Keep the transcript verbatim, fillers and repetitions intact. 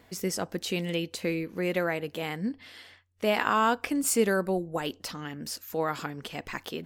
use this opportunity to reiterate again, there are considerable wait times for a home care package.